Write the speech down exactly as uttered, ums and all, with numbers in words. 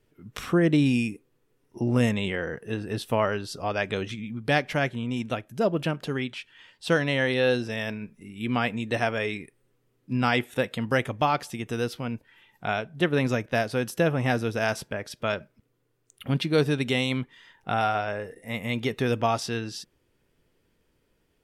pretty linear as, as far as all that goes. You, you backtrack and you need like the double jump to reach certain areas, and you might need to have a knife that can break a box to get to this one. Uh, different things like that. So it definitely has those aspects. But once you go through the game uh, and, and get through the bosses,